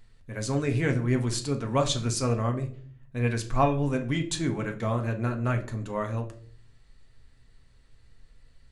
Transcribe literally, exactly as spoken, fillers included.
It is only here that we have withstood the rush of the Southern army, and it is probable that we too would have gone had not night come to our help.